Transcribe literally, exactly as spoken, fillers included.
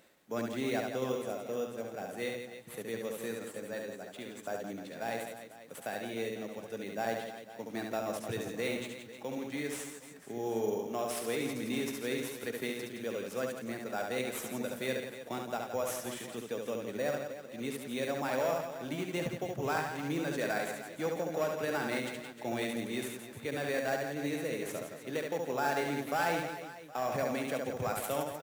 Bom dia a todos, a todos. É um prazer receber vocês na Assembleia Legislativa do Estado de Minas Gerais. Gostaria, na oportunidade, de cumprimentar nosso presidente. Como diz o nosso ex-ministro, ex-prefeito de Belo Horizonte, Pimenta da Veiga, segunda-feira, quando da posse do Instituto Teotônio Vilela, Vinícius Pinheiro é o maior líder popular de Minas Gerais. E eu concordo plenamente com o ex-ministro, porque, na verdade, o Vinícius é isso. Ó. Ele é popular, ele vai ao, realmente à população.